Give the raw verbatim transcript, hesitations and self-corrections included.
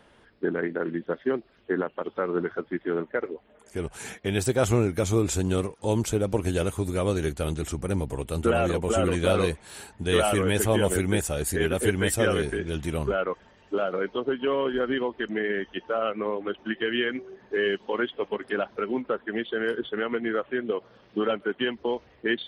de la inhabilitación, el apartar del ejercicio del cargo. Claro. En este caso, en el caso del señor Homs, era porque ya le juzgaba directamente el Supremo, por lo tanto claro, no había posibilidad claro, claro. de, de claro, firmeza o no firmeza, es decir, era firmeza de, del tirón. Claro. Claro, entonces yo ya digo que me quizá no me explique bien eh, por esto, porque las preguntas que a mí se me, se me han venido haciendo durante tiempo es